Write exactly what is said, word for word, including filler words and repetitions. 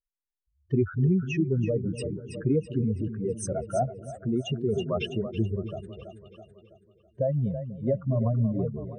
Тряхны чудом-водитель, крепкий мужик лет сорока, в клетчатой рубашке без рукавки. Та не, я к мамане еду.